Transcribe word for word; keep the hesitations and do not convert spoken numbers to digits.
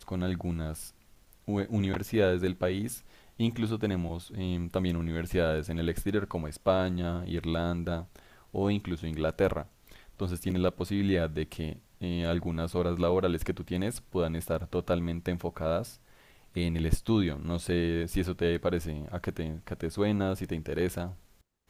con algunas u- universidades del país. Incluso tenemos em, también universidades en el exterior como España, Irlanda o incluso Inglaterra. Entonces tienes la posibilidad de que eh, algunas horas laborales que tú tienes puedan estar totalmente enfocadas en el estudio. No sé si eso te parece, a qué te, qué te suena, si te interesa.